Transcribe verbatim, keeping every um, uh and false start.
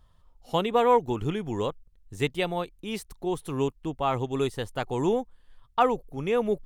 শনিবাৰৰ গধূলিবোৰত যেতিয়া মই ইষ্ট কোষ্ট ৰোডটো পাৰ হ'বলৈ চেষ্টা কৰোঁ আৰু কোনেও মোক